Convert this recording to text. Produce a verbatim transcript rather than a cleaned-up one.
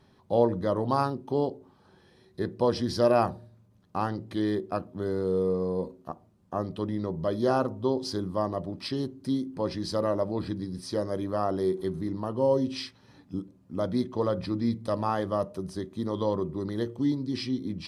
Olga Romanco, e poi ci sarà anche eh, Antonino Baiardo, Silvana Puccetti, poi ci sarà la voce di Tiziana Rivale e Vilma Goic, la piccola Giuditta Maivat Zecchino d'Oro duemilaquindici, i